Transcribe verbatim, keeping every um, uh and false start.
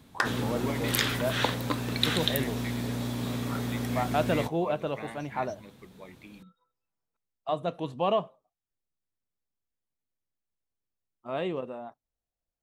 صوته حلو. قتل اخوه قتل اخوه في انهي حلقه؟ قصدك كزبره؟ ايوه ده